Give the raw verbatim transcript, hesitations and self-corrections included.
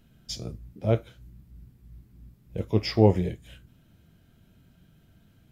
tak? Jako człowiek.